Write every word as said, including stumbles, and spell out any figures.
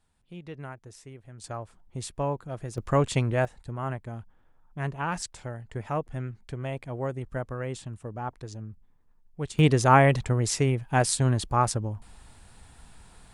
He did not deceive himself. He spoke of his approaching death to Monica, and asked her to help him to make a worthy preparation for baptism, which he desired to receive as soon as possible.